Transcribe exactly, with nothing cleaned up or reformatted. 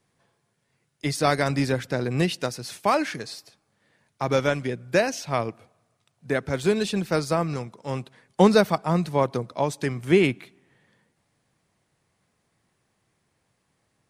Ich sage an dieser Stelle nicht, dass es falsch ist, aber wenn wir deshalb der persönlichen Versammlung und unserer Verantwortung aus dem Weg